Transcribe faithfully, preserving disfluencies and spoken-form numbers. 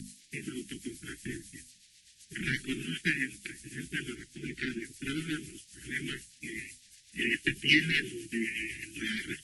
y la autocomplacencia. Reconozca el presidente de la República de entrada los problemas que, que se tienen de la